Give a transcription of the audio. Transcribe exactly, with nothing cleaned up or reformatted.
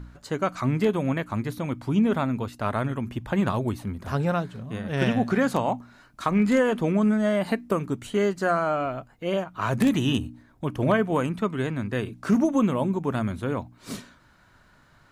제가 강제 동원의 강제성을 부인을 하는 것이다라는 이런 비판이 나오고 있습니다. 당연하죠. 예. 예. 그리고 그래서 강제 동원을 했던 그 피해자의 아들이 오늘 동아일보와 인터뷰를 했는데 그 부분을 언급을 하면서요.